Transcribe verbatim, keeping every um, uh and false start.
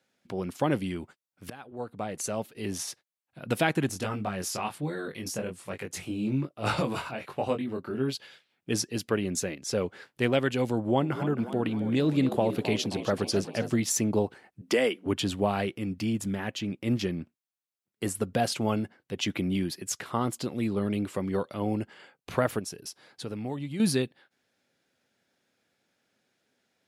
people in front of you, that work by itself is uh, the fact that it's done by a software instead of like a team of high quality recruiters is is pretty insane. So they leverage over one hundred forty million qualifications and preferences every single day, which is why Indeed's matching engine is the best one that you can use. It's constantly learning from your own preferences. So the more you use it,